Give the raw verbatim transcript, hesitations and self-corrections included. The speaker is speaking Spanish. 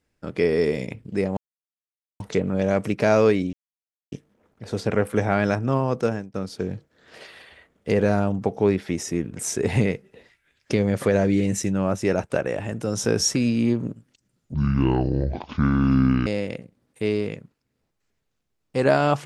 ¿no? Que digamos que no era aplicado y eso se reflejaba en las notas, entonces era un poco difícil se- que me fuera bien si no hacía las tareas. Entonces sí, Digamos que eh, eh, era